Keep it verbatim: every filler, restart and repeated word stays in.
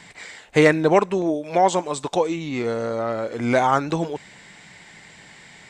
هي ان برضو معظم اصدقائي آه، اللي عندهم